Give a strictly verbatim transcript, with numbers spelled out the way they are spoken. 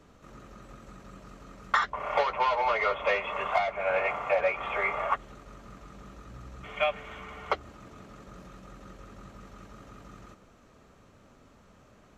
four twelve, I'm going to go stage dispatching at, at eighth Street. Copy.